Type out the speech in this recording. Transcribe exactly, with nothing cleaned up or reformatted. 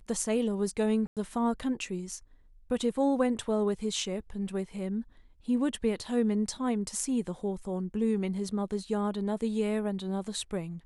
The sailor was going to the far countries, but if all went well with his ship and with him, he would be at home in time to see the hawthorn bloom in his mother's yard another year and another spring.